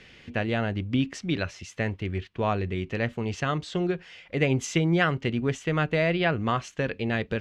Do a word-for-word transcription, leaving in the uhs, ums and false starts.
italiana di Bixby, l'assistente virtuale dei telefoni Samsung, ed è insegnante di queste materie al Master in Hyper